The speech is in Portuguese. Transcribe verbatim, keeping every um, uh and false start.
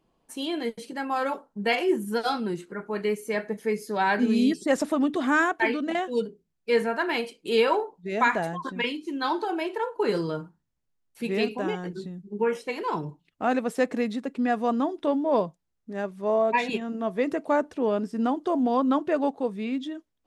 vacinas que demoram dez anos para poder ser aperfeiçoado E e isso, essa foi muito rápido, sair de né? tudo. Exatamente. Eu, Verdade, particularmente, não tomei tranquila. Fiquei com medo. verdade. Não gostei, não. Olha, você acredita que minha avó não tomou? Minha avó tinha Aí, noventa e quatro anos e não tomou, não pegou Covid.